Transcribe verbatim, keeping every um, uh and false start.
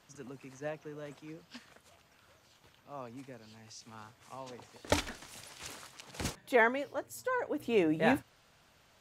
Does it look exactly like you? Oh, you got a nice smile. Always good. Jeremy, let's start with you. Yeah. You've